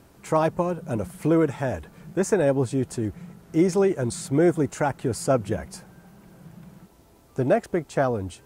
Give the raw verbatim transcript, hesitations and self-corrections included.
tripod and a fluid head. This enables you to easily and smoothly track your subject. The next big challenge